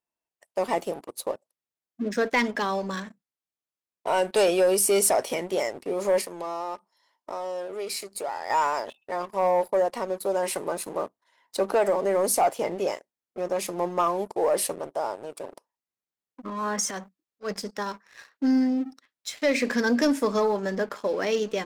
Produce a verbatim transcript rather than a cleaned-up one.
都还挺不错的。你说蛋糕吗？呃，对，有一些小甜点，比如说什么，呃，瑞士卷儿啊，然后或者他们做的什么什么，就各种那种小甜点，有的什么芒果什么的那种。哦，小我知道，嗯，确实可能更符合我们的口味一点